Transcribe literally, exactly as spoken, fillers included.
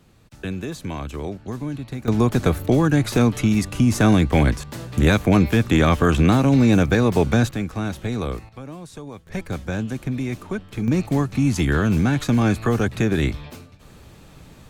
In this module, we're going to take a look at the Ford X L T's key selling points. The F one fifty offers not only an available best-in-class payload, but also a pickup bed that can be equipped to make work easier and maximize productivity.